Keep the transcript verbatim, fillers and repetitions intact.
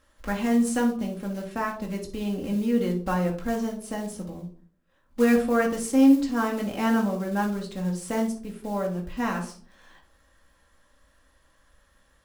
apprehends something from the fact of its being immuted by a present sensible. Wherefore at the same time an animal remembers to have sensed before in the past